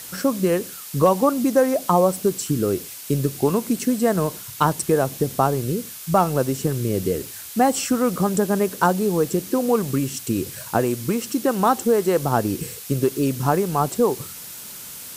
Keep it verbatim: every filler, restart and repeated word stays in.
দর্শকদের গগন বিদারী আওয়াজ তো ছিলই, কিন্তু কোনো কিছুই যেন আটকে রাখতে পারেনি বাংলাদেশের মেয়েদের। ম্যাচ শুরুর ঘণ্টাখানেক আগে হয়েছে তুমুল বৃষ্টি, আর এই বৃষ্টিতে মাঠ হয়ে যায় ভারী, কিন্তু এই ভারী মাঠেও